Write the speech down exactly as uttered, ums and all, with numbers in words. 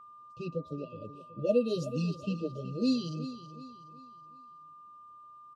people collide, what it is these people believe